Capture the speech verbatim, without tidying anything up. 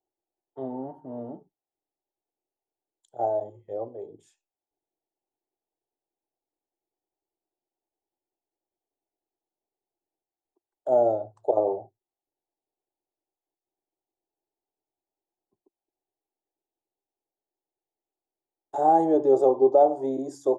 Uhum. Ai, realmente. Hã, qual? Ai, meu Deus, é o do Davi,